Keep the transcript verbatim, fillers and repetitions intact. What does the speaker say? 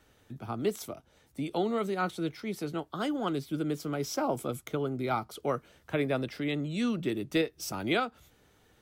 mitzvah. The owner of the ox or the tree says, no, I wanted to do the mitzvah myself of killing the ox or cutting down the tree, and you did it. Did Sanya?